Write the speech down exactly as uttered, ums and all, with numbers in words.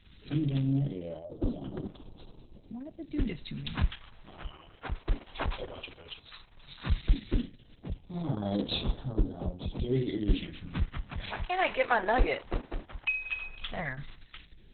I'm done with it. Why did it do this to me? Alright, hold on. Just do it. How can I get my nugget? There.